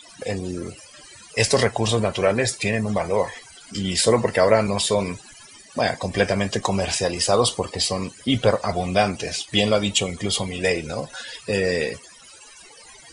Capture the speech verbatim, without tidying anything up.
el, estos recursos naturales tienen un valor. Y solo porque ahora no son bueno, completamente comercializados porque son hiperabundantes. Bien lo ha dicho incluso Milei, ¿no? Eh,